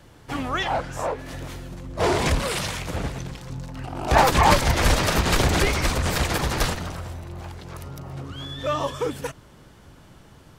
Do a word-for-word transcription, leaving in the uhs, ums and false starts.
Rims. Oh,